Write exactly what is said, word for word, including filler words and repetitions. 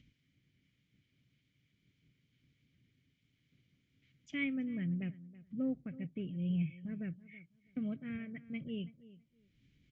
ใช่ มันเหมือนแบบโลกปกติเลยไง ว่าแบบ สมมุติ อ่า น นางเอก